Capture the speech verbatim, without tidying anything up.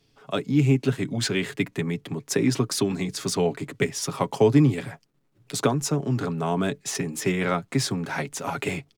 Eine einheitliche Ausrichtung, damit man die Seisler Gesundheitsversorgung besser koordinieren kann. Das Ganze unter dem Namen Sensera Gesundheits A G.